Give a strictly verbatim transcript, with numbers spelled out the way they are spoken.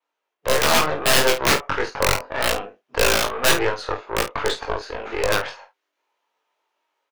They are made of rock crystal, and there are millions of rock crystals in the earth.